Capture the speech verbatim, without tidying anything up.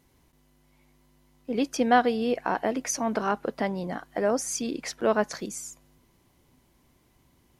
Il était marié à Alexandra Potanina, elle aussi exploratrice.